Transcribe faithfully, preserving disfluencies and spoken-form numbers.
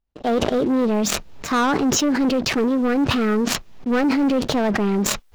eight meters, tall and two hundred twenty-one pounds, one hundred kilograms.